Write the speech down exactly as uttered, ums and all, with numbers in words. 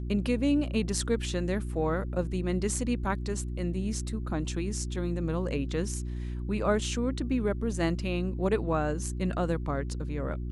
In giving a description, therefore, of the mendicity practiced in these two countries during the Middle Ages, we are sure to be representing what it was in other parts of Europe.